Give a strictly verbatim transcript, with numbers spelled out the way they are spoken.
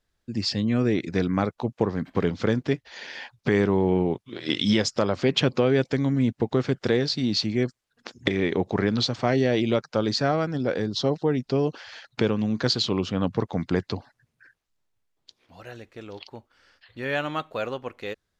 el diseño de, del marco por, ven- por enfrente, pero y hasta la fecha todavía tengo mi Poco F tres y sigue eh, ocurriendo esa falla y lo actualizaban el, el software y todo, pero nunca se solucionó por completo. Órale, qué loco. Yo ya no me acuerdo porque